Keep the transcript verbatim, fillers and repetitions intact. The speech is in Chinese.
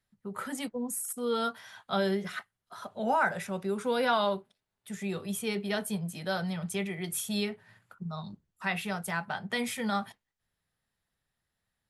有科技公司，呃，还很偶尔的时候，比如说要就是有一些比较紧急的那种截止日期，可能还是要加班。但是呢，